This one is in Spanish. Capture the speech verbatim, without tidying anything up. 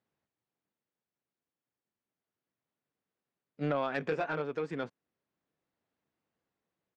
No, entonces a nosotros sí nos